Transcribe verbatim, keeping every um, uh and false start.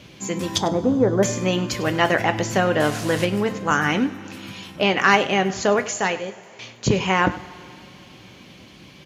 Cindy Kennedy. You're listening to another episode of Living with Lyme, and I am so excited to have